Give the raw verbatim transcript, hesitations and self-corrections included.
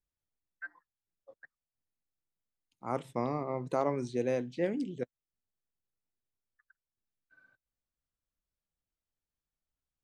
عارفه، اه آه، بتاع رامز جلال، جميل ده.